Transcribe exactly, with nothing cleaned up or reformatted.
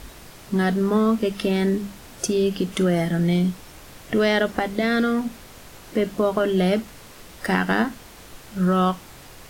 Ngat mo keken tye ki twerone. Twero pa dano pe poko leb, kaka, rok,